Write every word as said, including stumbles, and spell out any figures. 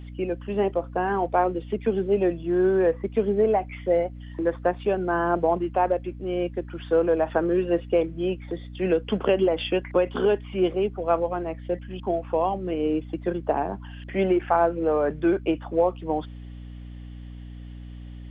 ce qui est le plus important. On parle de sécuriser le lieu, sécuriser l'accès, le stationnement, bon, des tables à pique-nique, tout ça, là, la fameuse escalier qui se situe là, tout près de la chute va être retirée pour avoir un accès plus conforme et sécuritaire. Puis les phases là, deux et trois qui vont